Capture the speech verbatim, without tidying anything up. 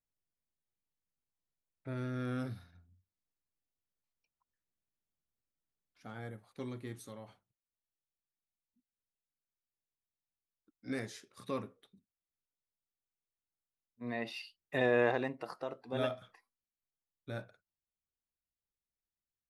آه مش عارف اختار لك ايه بصراحة. ماشي اخترت. ماشي. أه هل انت اخترت بلد؟ لا. لا.